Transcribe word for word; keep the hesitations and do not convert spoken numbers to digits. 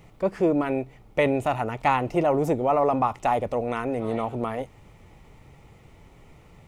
ก็คือมันเป็นสถานการณ์ที่เรารู้สึกว่าเราลำบากใจกับตรงนั้นอย่างนี้เนาะคุณไม้